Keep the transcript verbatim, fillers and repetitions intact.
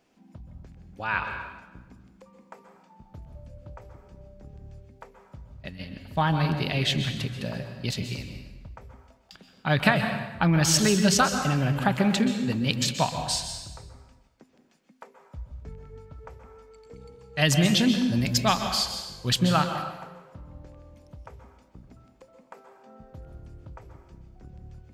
Wow. And then finally the Asian protector yet again. Okay, I'm going to sleeve this up and I'm going to crack into the next box. As mentioned, the next box. Wish me luck.